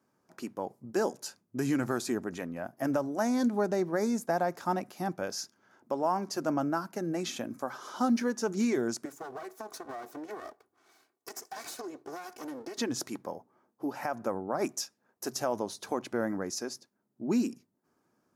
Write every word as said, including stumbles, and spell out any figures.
people built the University of Virginia, and the land where they raised that iconic campus belonged to the Monacan nation for hundreds of years before white folks arrived from Europe. It's actually Black and indigenous people who have the right to tell those torch-bearing racists, we